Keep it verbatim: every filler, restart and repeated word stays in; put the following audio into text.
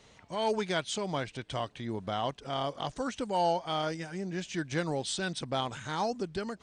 Oh, we got so much to talk to you about. Uh, uh, first of all, uh, you know, just your general sense about how the Democrats